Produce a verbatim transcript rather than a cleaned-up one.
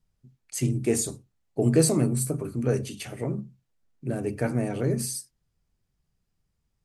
sin queso. Con queso me gusta, por ejemplo, la de chicharrón, la de carne de res.